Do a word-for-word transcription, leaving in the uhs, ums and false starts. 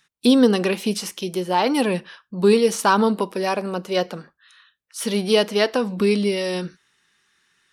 Именно графические дизайнеры были самым популярным ответом. Среди ответов были